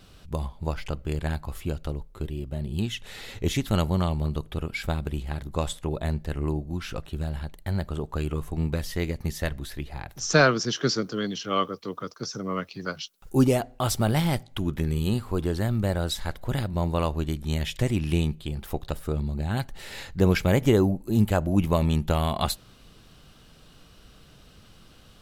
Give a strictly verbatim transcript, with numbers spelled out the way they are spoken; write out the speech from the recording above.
a vastagbélrák a fiatalok körében is, és itt van a vonalban dr. Schwab Richárd gasztroenterológus, akivel hát ennek az okairól fogunk beszélgetni. Szervusz, Richárd! Szervusz, és köszöntöm én is a hallgatókat, köszönöm a meghívást. Ugye azt már lehet tudni, hogy az ember az hát korábban valahogy egy ilyen steril lényként fogta föl magát, de most már egyre inkább úgy van, mint a, azt